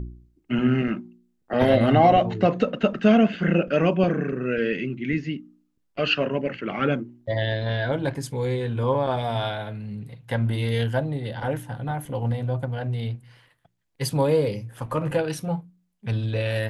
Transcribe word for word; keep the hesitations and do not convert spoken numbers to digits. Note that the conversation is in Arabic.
امم اه انا اعرف. أغانيه طب ت- ت- تعرف ر- رابر آه، انجليزي، اشهر رابر في العالم؟ آه، أقول لك اسمه إيه اللي هو آم، كان بيغني، عارفها أنا عارف الأغنية اللي هو كان بيغني. اسمه إيه؟ فكرني كده باسمه.